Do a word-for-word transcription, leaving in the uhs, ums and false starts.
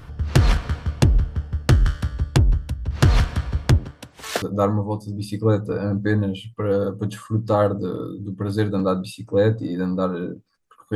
Dar uma volta de bicicleta apenas para, para desfrutar de- do prazer de andar de bicicleta e de andar,